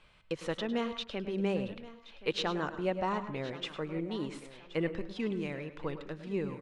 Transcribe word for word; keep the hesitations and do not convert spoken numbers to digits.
If such a match can be made, it shall not be a bad marriage for your niece in a pecuniary point of view.